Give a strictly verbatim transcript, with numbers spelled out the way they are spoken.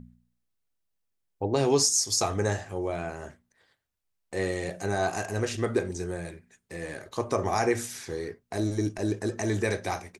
والله بص بص يا عمنا، هو آه، انا انا ماشي بمبدأ من زمان. آه، كتر معارف، آه، قلل قلل قلل قلل الدايره بتاعتك.